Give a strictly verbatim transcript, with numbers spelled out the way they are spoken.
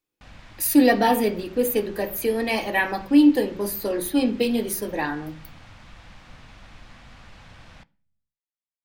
Sulla base di questa educazione Rama V impostò il suo impegno di sovrano.